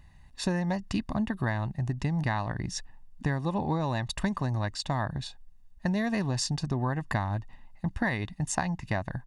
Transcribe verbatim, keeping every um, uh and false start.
So they met deep underground in the dim galleries, their little oil lamps twinkling like stars, and there they listened to the word of God and prayed and sang together.